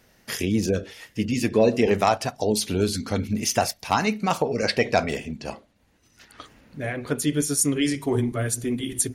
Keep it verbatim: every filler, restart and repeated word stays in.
Krise, die diese Goldderivate auslösen könnten. Ist das Panikmache oder steckt da mehr hinter? Naja, im Prinzip ist es ein Risikohinweis, den die E Z